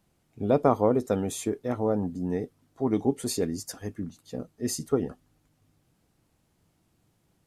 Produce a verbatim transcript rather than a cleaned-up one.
La parole est à Monsieur Erwann Binet, pour le groupe socialiste, républicain et citoyen.